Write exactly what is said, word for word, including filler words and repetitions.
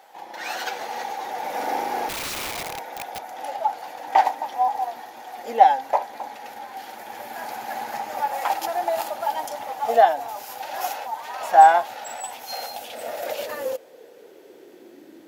Ilan? Ilan? Sa?